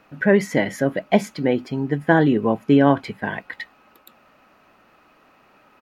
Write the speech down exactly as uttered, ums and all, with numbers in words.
a process of estimating the value of the artifact.